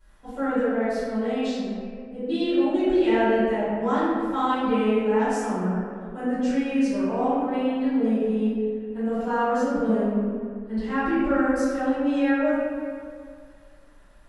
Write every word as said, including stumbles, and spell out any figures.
further explanation, it need only be added that one fine day last summer, when the trees were all green and leafy, and the flowers abloom, and happy birds filling the air with